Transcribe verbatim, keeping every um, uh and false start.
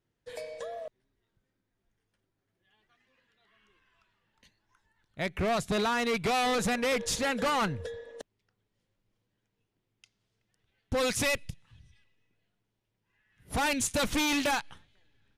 Across the line he goes and it's and gone. Pulls it. Finds the fielder.